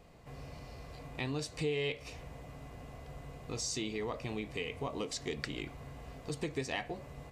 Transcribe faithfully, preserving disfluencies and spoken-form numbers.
And let's pick, let's see here, what can we pick? What looks good to you? Let's pick this apple.